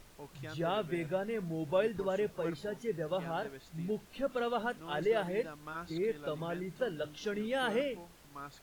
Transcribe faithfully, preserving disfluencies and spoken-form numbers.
ज्या वेगाने मोबाईलद्वारे पैशाचे व्यवहार मुख्य प्रवाहात आले आहेत ते कमालीचं लक्षणीय आहे।